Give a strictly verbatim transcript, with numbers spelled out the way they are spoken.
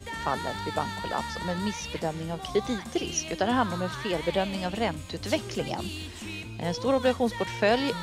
fallet vid bankkollaps om en missbedömning av kreditrisk, utan det handlar om en felbedömning av ränteutvecklingen. En stor obligationsportfölj